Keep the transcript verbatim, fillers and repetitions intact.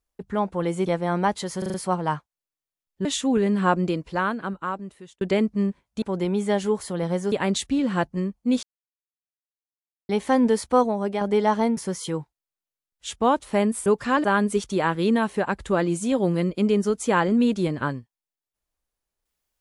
Plan pour les élèves, il y avait un match ce soir-là. Les Schulen haben den Plan am Abend für Studenten, die pour des mises à jour sur les réseaux, die ein Spiel hatten, nicht. Les fans de sport ont regardé l'arène sociaux. Sportfans lokal sahen sich die Arena für Aktualisierungen in den sozialen Medien an.